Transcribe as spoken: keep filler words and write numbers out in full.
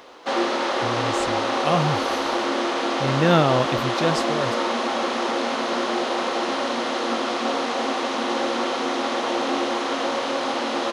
Let me see. Oh, I know. If you just were.